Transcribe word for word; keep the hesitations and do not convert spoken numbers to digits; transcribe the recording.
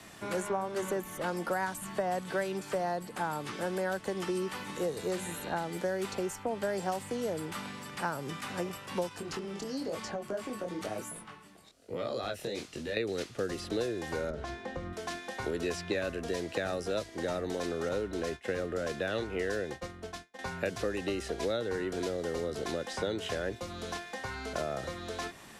As long as it's um, grass-fed, grain-fed, um, American beef is, is um, very tasteful, very healthy, and um, I will continue to eat it. Hope everybody does. Well, I think today went pretty smooth. Uh, we just gathered them cows up and got them on the road, and they trailed right down here and had pretty decent weather, even though there wasn't much sunshine. Uh,